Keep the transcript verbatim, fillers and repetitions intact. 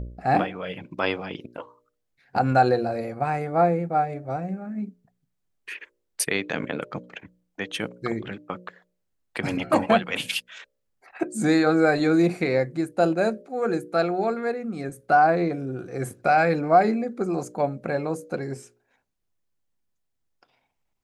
¿Eh? Bye bye, bye bye, no. Ándale, la de bye, bye, bye, bye, bye. Sí, también lo compré. De hecho, compré Sí. el pack que venía con Wolverine. Sí, o sea, yo dije, aquí está el Deadpool, está el Wolverine y está el, está el baile, pues los compré los tres.